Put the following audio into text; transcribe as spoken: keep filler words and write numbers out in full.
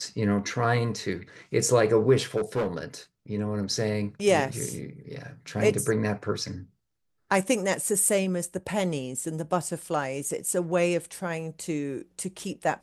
you know, trying to, it's like a wish fulfillment. You know what I'm saying? Yes. You, you, yeah. Trying it's, to bring that person. I think that's the same as the pennies and the butterflies. It's a way of trying to, to keep that